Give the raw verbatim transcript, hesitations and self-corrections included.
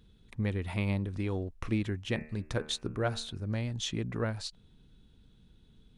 The committed hand of the old pleader gently touched the breast of the man she addressed.